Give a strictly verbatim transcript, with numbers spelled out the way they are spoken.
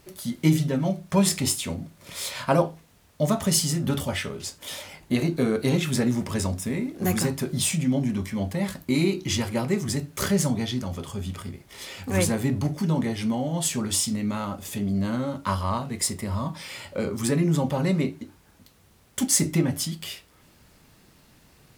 qui évidemment pose question. Alors, on va préciser deux, trois choses. Erich, euh, Erich, vous allez vous présenter. Vous êtes issu du monde du documentaire et j'ai regardé, vous êtes très engagé dans votre vie privée. Oui. Vous avez beaucoup d'engagement sur le cinéma féminin, arabe, et cetera. Euh, vous allez nous en parler, mais toutes ces thématiques